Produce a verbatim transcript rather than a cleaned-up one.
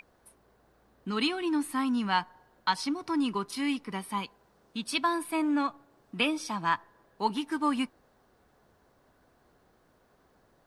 乗り降りの際には足元にご注意ください。いちばん線の電車は荻窪行き